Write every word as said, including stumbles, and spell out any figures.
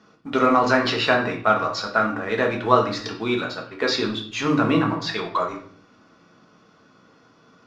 Durant els anys seixanta i part dels setanta era habitual distribuir les aplicacions juntament amb el seu codi.